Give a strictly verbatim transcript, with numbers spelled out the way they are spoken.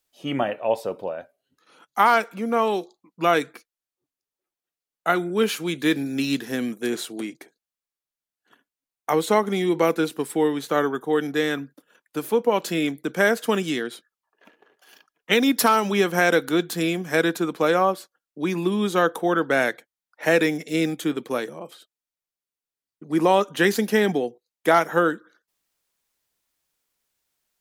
he might also play. I, you know, like, I wish we didn't need him this week. I was talking to you about this before we started recording, Dan. The football team, the past twenty years, anytime we have had a good team headed to the playoffs, we lose our quarterback heading into the playoffs. We lost. Jason Campbell got hurt